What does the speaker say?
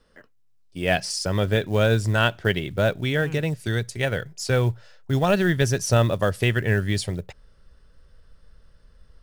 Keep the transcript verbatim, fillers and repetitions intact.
Yes, some of it was not pretty, but we are mm. getting through it together. So we wanted to revisit some of our favorite interviews from the past.